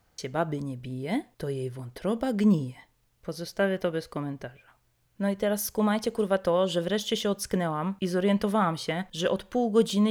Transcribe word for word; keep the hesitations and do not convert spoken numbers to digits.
się baby nie bije, to jej wątroba gnije. Pozostawię to bez komentarza. No i teraz skumajcie kurwa to, że wreszcie się ocknęłam i zorientowałam się, że od pół godziny